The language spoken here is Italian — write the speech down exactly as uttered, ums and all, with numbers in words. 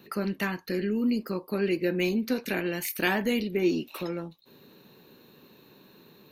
Il contatto è l'unico collegamento tra la strada e il veicolo.